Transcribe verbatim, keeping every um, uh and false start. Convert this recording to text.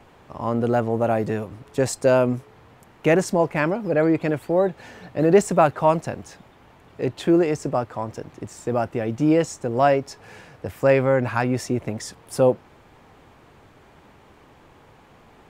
on the level that I do. Just um, get a small camera, whatever you can afford, and it is about content. It truly is about content. It's about the ideas, the light, the flavor, and how you see things. So